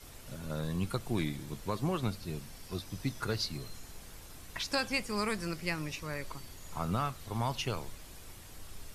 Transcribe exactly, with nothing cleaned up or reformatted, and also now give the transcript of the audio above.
никакой вот возможности поступить красиво. Что ответила Родина пьяному человеку? Она промолчала.